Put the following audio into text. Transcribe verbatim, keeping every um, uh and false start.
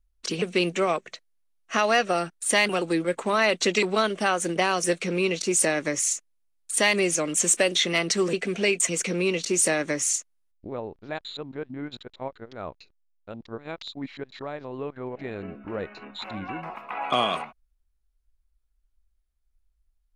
have been dropped. However, San will be required to do one thousand hours of community service. San is on suspension until he completes his community service. Well, that's some good news to talk about. And perhaps we should try the logo again, right, Steven? Ah. Uh.